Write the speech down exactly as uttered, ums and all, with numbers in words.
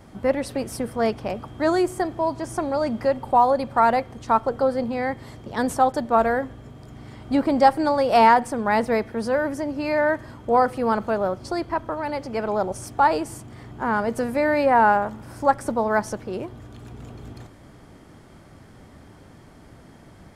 Bittersweet souffle cake. Really simple, just some really good quality product. The chocolate goes in here, the unsalted butter. You can definitely add some raspberry preserves in here, or if you want to put a little chili pepper in it to give it a little spice. Um, it's a very uh, flexible recipe.